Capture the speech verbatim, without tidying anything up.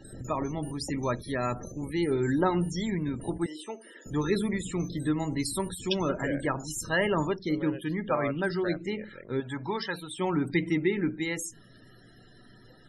Le Parlement bruxellois qui a approuvé euh, lundi une proposition de résolution qui demande des sanctions euh, à l'égard d'Israël, un vote qui a été obtenu par une majorité euh, de gauche associant le P T B, le P S